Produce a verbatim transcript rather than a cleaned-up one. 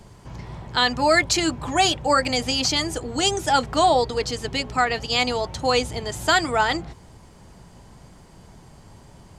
On board two great organizations, Wings of Gold, which is a big part of the annual Toys in the Sun run,